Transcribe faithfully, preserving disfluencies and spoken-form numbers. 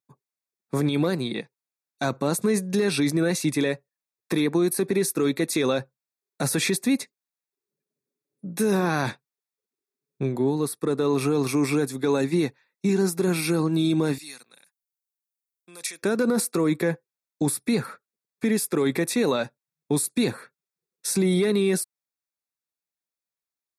Внимание! Опасность для жизни носителя. Требуется перестройка тела. Осуществить? Да. Голос продолжал жужжать в голове и раздражал неимоверно. Начата донастройка. Успех. Перестройка тела. Успех. Слияние с...